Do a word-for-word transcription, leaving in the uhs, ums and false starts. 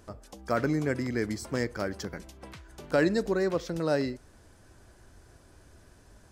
കടലിനടിയിലെ വിസ്മയ കാഴ്ചകൾ. കഴിഞ്ഞ കുറേ വർഷങ്ങളായി